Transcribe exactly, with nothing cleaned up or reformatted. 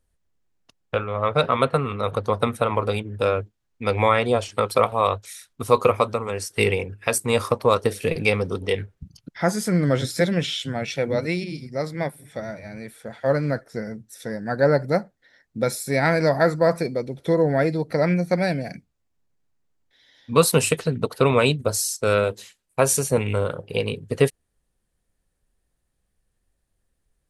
حلو. عامة عامة أنا كنت مهتم فعلا برضه أجيب آه، مجموع عالي، عشان أنا بصراحة بفكر أحضر ماجستير، يعني حاسس إن هي خطوة هتفرق جامد قدام. حاسس ان الماجستير مش مش هيبقى ليه لازمة في يعني في حوار انك في مجالك ده. بس يعني لو عايز بقى تبقى دكتور ومعيد والكلام ده تمام يعني. بص، مش فكرة دكتور معيد بس، آه، حاسس إن آه، يعني بتفرق